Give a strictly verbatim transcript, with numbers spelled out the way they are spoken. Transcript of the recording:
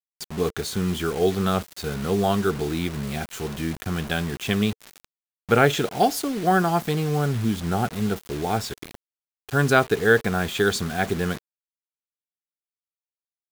book assumes you're old enough to no longer believe in the actual dude coming down your chimney, but I should also warn off anyone who's not into philosophy. Turns out that Eric and I share some academic